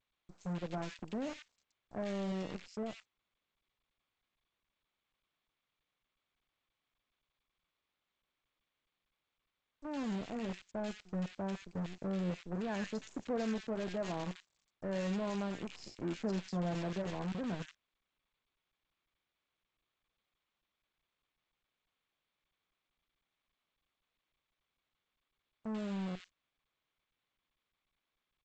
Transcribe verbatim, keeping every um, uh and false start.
içinde belki de ee, işte yani evet belki de belki de öyle yapılır. Yani işte spora motora devam, ee, normal iş çalışmalarına devam değil mi? Hmm.